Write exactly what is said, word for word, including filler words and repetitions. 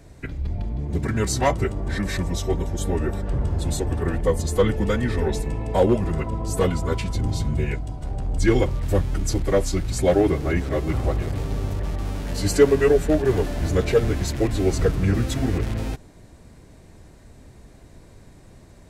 Например, сваты, жившие в исходных условиях с высокой гравитацией, стали куда ниже ростом, а огрины стали значительно сильнее. Дело в концентрации кислорода на их родных планетах. Система миров огринов изначально использовалась как миры Тюрмы.